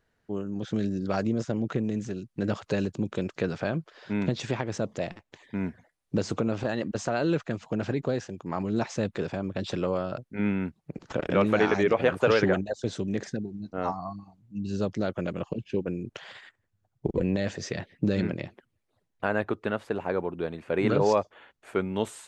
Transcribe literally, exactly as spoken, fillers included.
والموسم اللي بعديه مثلا ممكن ننزل ناخد تالت، ممكن كده فاهم. ما امم. كانش في حاجه ثابته يعني. امم. بس كنا في يعني، بس على الاقل كان كنا فريق كويس، كان معمول لنا حساب كده فاهم. ما كانش اللي هو امم. اللي هو خلينا الفريق اللي عادي بيروح يخسر بنخش ويرجع. وبننافس وبنكسب وبنطلع. اه. آه، بالظبط. لا كنا بنخش وبن... وبننافس يعني دايما امم. يعني. انا كنت نفس الحاجه برضو، يعني الفريق اللي بس هو في النص